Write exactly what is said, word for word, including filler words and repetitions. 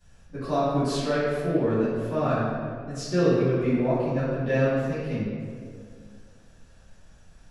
The clock would strike four, then five, and still he would be walking up and down thinking.